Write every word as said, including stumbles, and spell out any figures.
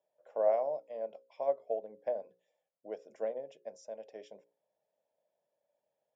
corral and hog holding pen, with drainage and sanitation.